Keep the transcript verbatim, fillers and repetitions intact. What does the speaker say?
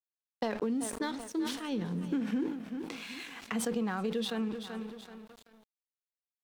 Bei uns noch zum Feiern. Mhm. Also genau wie du schon